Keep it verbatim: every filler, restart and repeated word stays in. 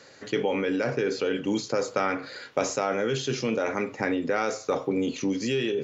که با ملت اسرائیل دوست هستند و سرنوشتشون در هم تنیده است و خود نیکروزی